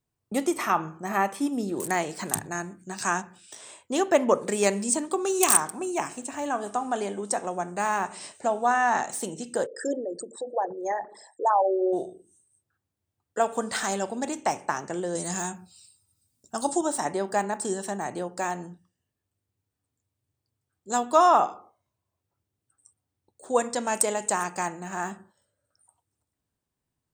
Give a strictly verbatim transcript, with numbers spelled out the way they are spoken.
ยุติธรรมนะคะที่มีอยู่ในขณะนั้นนะคะนี่ก็เป็นบทเรียนที่ฉันก็ไม่อยากไม่อยากที่จะให้เราจะต้องมาเรียนรู้จากรวันด้าเพราะว่าสิ่งที่เกิดขึ้นในทุกๆวันนี้เราเราคนไทยเราก็ไม่ได้แตกต่างกันเลยนะคะเราก็พูดภาษาเดียวกันนับถือศาสนาเดียวกันเราก็ควรจะมาเจรจากันนะคะ